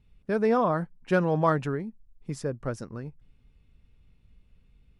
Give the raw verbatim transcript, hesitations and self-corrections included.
"There they are, General Marjorie," he said presently.